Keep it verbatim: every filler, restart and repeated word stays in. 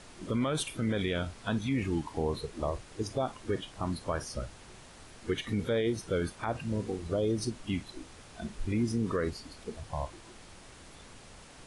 The most familiar and usual cause of love is that which comes by sight, which conveys those admirable rays of beauty and pleasing graces to the heart.